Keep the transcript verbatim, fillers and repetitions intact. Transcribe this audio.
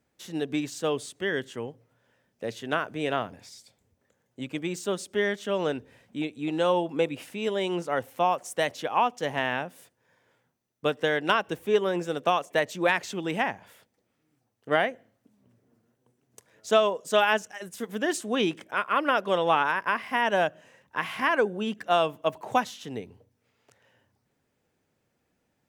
to be so spiritual that you're not being honest. You can be so spiritual and you, you know maybe feelings or thoughts that you ought to have, but they're not the feelings and the thoughts that you actually have, right? So, so as, as for this week, I, I'm not going to lie. I, I had a, I had a week of of questioning.